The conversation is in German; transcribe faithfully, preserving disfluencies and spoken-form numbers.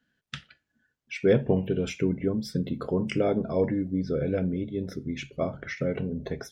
Schwerpunkte des Studiums sind die Grundlagen audiovisueller Medien sowie Sprachgestaltung und Textverarbeitung.